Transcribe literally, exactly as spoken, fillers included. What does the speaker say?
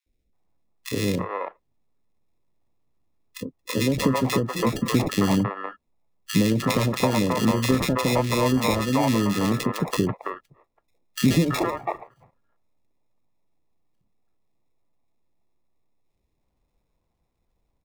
É, eu não sei porque é esse pequeno, mas eu tava reclamando. Ele deixa aquela bola ligada no mundo, eu não sei porquê.